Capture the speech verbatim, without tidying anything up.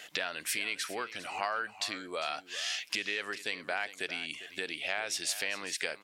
down in Phoenix, working hard to uh, get everything back that he that he has. His family's got